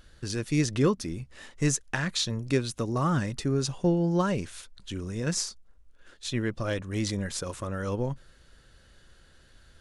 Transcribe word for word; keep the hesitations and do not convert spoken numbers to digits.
As if he is guilty, his action gives the lie to his whole life, Julius, she replied, raising herself on her elbow.